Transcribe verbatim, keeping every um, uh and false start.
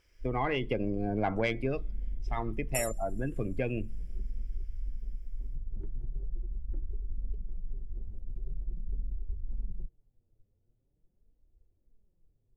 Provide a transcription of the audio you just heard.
Tôi nói đi, chừng làm quen trước, xong tiếp theo là đến phần chân.